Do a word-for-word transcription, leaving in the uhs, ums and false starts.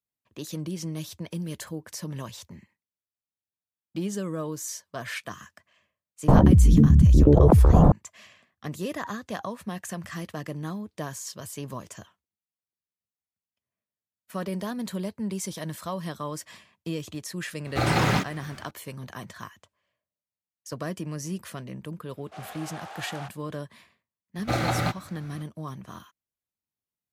die ich in diesen Nächten in mir trug, zum Leuchten. Diese Rose war stark. Sie war einzigartig und aufregend. Und jede Art der Aufmerksamkeit war genau das, was sie wollte. Vor den Damentoiletten ließ sich eine Frau heraus, ehe ich die zuschwingende Tür mit einer Hand abfing und eintrat. Sobald die Musik von den dunkelroten Fliesen abgeschirmt wurde, nahm ich das Pochen in meinen Ohren wahr.